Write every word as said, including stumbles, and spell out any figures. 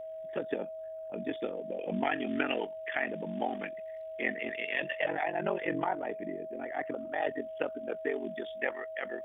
such a, a just a, a monumental kind of a moment. And, and, and, and I know in my life it is. And I, I can imagine something that they would just never, ever